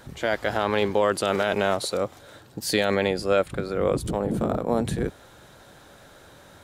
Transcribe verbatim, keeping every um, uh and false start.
track of how many boards I'm at now, so let's see how many is left, because there was twenty-five. One, two.